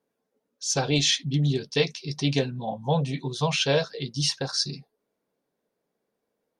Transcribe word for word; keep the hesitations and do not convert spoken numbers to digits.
Sa riche bibliothèque est également vendue aux enchères et dispersée.